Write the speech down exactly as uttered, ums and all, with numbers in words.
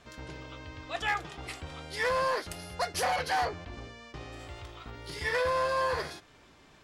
Watch out! Yes! I told you! Yes!